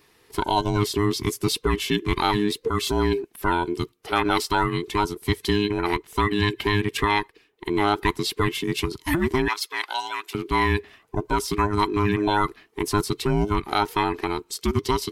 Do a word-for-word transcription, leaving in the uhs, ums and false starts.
For all the listeners, it's the spreadsheet that I use personally from the time I started in twenty fifteen when I had thirty-eight K to track, and now I've got the spreadsheet that shows everything I've spent all the way up to today. We're busted over that million mark, and so it's a tool that I found kind of stood the test of